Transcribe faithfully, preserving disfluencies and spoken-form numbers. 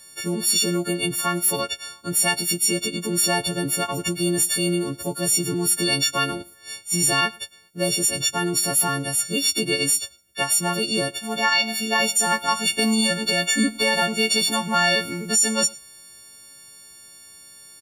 Psychologie in Frankfurt und zertifizierte Übungsleiterin für autogenes Training und progressive Muskelentspannung. Sie sagt, welches Entspannungsverfahren das Richtige ist, das variiert. Wo der eine vielleicht sagt, ach, ich bin hier der Typ, der dann wirklich nochmal ein bisschen was